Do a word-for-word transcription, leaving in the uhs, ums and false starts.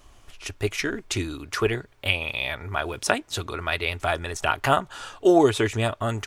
picture to Twitter and my website. So go to my day in five minutes dot com or search me out on